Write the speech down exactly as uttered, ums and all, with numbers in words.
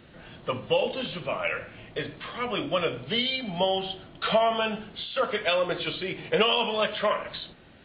The voltage divider is probably one of the most common circuit elements you'll see in all of electronics.